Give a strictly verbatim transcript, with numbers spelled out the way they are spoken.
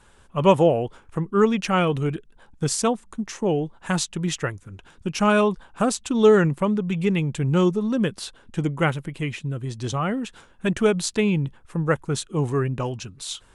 Above all, from early childhood, the self-control has to be strengthened. The child has to learn from the beginning to know the limits to the gratification of his desires and to abstain from reckless overindulgence.